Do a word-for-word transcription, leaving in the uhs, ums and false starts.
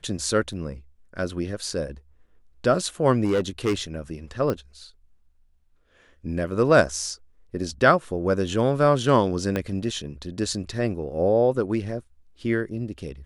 certainly, as we have said, does form the education of the intelligence. Nevertheless, it is doubtful whether Jean Valjean was in a condition to disentangle all that we have here indicated.